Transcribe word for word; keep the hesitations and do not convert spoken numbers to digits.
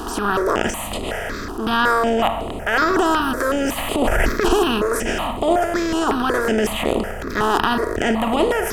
joyless. Now, out of those four things, only one of them is true. Uh, and, and the one that's